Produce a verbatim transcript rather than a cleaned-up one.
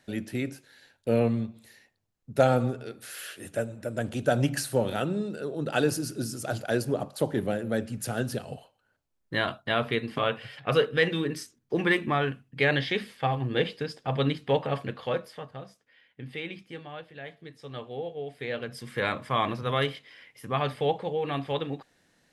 Realität, ähm, dann, dann, dann, dann geht da nichts voran und alles ist, ist, ist halt alles nur Abzocke, weil, weil die zahlen es ja auch. Ja, ja, auf jeden Fall. Also wenn du ins, unbedingt mal gerne Schiff fahren möchtest, aber nicht Bock auf eine Kreuzfahrt hast, empfehle ich dir mal vielleicht mit so einer Ro-Ro-Fähre zu fahren. Also da war ich, ich war halt vor Corona und vor dem